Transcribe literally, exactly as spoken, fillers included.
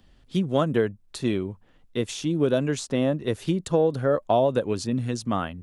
He wondered, too, if she would understand if he told her all that was in his mind.